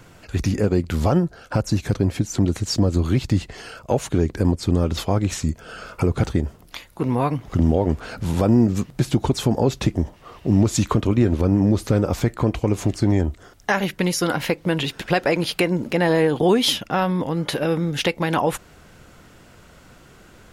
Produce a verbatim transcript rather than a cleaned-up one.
richtig erregt. Wann hat sich Katrin Fitztum das letzte Mal so richtig aufgeregt, emotional? Das frage ich Sie. Hallo Katrin. Guten Morgen. Guten Morgen. Wann bist du kurz vorm Austicken und musst dich kontrollieren? Wann muss deine Affektkontrolle funktionieren? Ach, ich bin nicht so ein Affektmensch. Ich bleib eigentlich gen- generell ruhig ähm, und ähm, stecke meine Aufgaben